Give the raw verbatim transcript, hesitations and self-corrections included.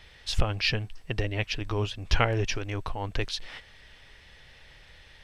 function, and then it actually goes entirely to a new context.